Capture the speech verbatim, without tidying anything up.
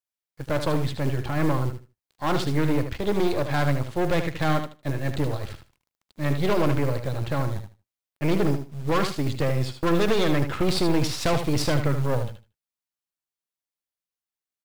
if that's all you spend your time on, honestly, you're the epitome of having a full bank account and an empty life. And you don't want to be like that, I'm telling you. And even worse these days, we're living in an increasingly selfie-centered world.